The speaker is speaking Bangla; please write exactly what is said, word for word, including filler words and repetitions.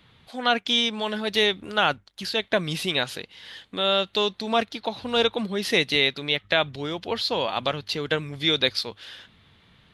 তখন আর কি মনে হয় যে না, কিছু একটা মিসিং আছে। আহ, তো তোমার কি কখনো এরকম হয়েছে যে তুমি একটা বইও পড়ছো আবার হচ্ছে ওটার মুভিও দেখছো?